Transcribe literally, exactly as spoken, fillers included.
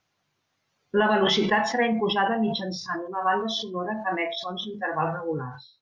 La velocitat serà imposada mitjançant una banda sonora que emet sons d'intervals regulars.